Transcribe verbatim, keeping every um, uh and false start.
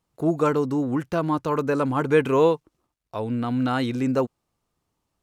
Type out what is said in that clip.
ಕೂಗಾಡೋದು, ಉಲ್ಟಾ ಮಾತಾಡೋದೆಲ್ಲ ಮಾಡ್ಬೇಡ್ರೋ! ಅವ್ನ್ ನಮ್ನ ಇಲ್ಲಿಂದ